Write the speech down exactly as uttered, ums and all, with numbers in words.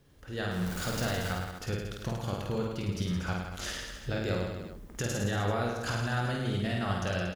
พยายามเข้าใจครับเธอต้องขอโทษจริงๆครับแล้วเดี๋ยวจะสัญญาว่าครั้งหน้าไม่มีแน่นอนจะ